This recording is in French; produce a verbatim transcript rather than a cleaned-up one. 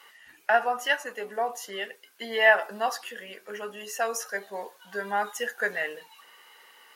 Avant-hier c'était Blantyre, hier North Curry, aujourd'hui South Repo, demain Tyrconnell.